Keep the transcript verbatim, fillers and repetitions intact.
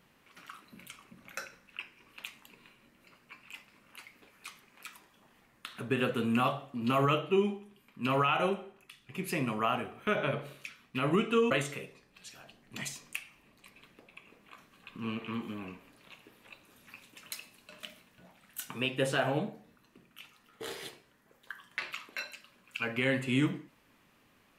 A bit of the Naruto, Naruto. I keep saying Naruto. Naruto rice cake. Just got it. Nice. Mm mm mm. Make this at home. I guarantee you,